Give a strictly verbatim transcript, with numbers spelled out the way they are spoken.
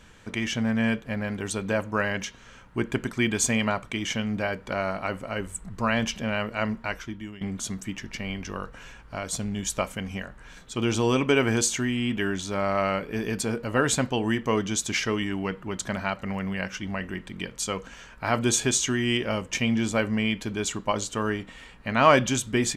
application in it, and then there's a dev branch with typically the same application that uh, I've, I've branched, and I'm, I'm actually doing some feature change or uh, some new stuff in here. So there's a little bit of a history. There's uh, it, it's a, a very simple repo just to show you what, what's going to happen when we actually migrate to Git. So I have this history of changes I've made to this repository, and now I just basically